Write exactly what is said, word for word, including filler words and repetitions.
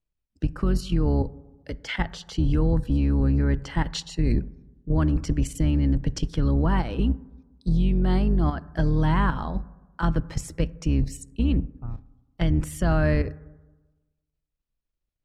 because you're attached to your view, or you're attached to wanting to be seen in a particular way, you may not allow other perspectives in. And so